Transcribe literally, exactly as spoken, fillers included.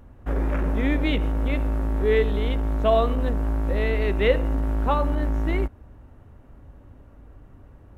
Du virker litt sånn eh, redd, kan en si.